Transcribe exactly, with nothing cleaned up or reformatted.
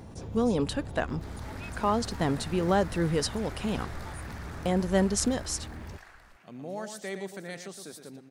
William took them, caused them to be led through his whole camp, and then dismissed. A more stable financial system